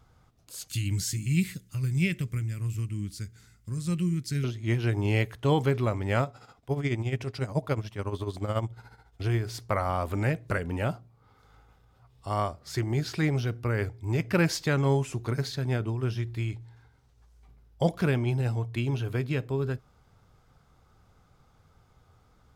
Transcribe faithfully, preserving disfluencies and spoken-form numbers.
Ctím si ich, ale nie je to pre mňa rozhodujúce. Rozhodujúce je, že niekto vedľa mňa povie niečo, čo ja okamžite rozoznám, že je správne pre mňa. A si myslím, že pre nekresťanov sú kresťania dôležití okrem iného tým, že vedia povedať